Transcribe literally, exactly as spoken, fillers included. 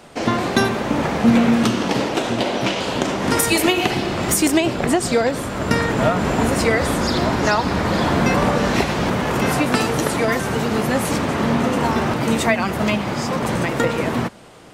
Excuse me? Excuse me? Is this yours? Yeah. Is this yours? No? Excuse me, is this yours? Did you lose this? No. Can you try it on for me? It might fit you.